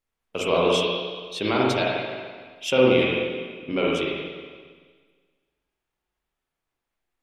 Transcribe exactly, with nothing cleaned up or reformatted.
as well as Symantec, Sony, Mozy.